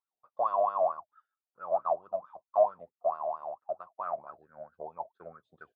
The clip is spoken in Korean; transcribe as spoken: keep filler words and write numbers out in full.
이거 나보다 가까우니까 가장 빨리 맞으면 저 역습을 진짜